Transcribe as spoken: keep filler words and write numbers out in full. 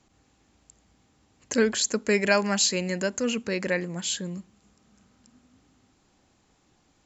только что поиграл в машине да тоже поиграли в машину